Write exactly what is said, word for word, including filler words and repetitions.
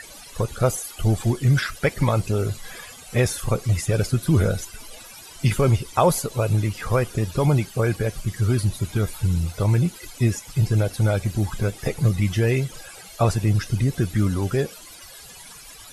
Podcast Tofu im Speckmantel. Es freut mich sehr, dass du zuhörst. Ich freue mich außerordentlich, heute Dominik Eulberg begrüßen zu dürfen. Dominik ist international gebuchter Techno-D J, außerdem studierter Biologe.